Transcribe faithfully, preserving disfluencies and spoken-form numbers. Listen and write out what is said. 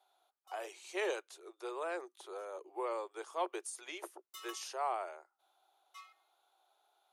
I heard the land uh, where the hobbits live, the Shire.